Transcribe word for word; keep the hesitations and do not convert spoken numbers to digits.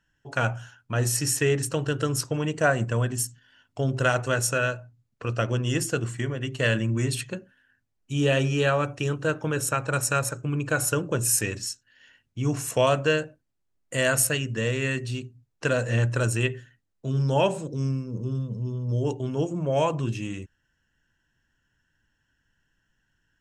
colocar, mas esses seres estão tentando se comunicar, então eles contratam essa protagonista do filme ali, que é a linguística, e aí ela tenta começar a traçar essa comunicação com esses seres. E o foda é essa ideia de tra- é, trazer um novo, um, um, um, mo- um novo modo de